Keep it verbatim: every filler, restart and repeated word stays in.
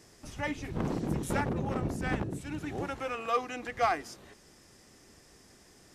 Demonstration. It's exactly what I'm saying. As soon as we put a bit of load into guys,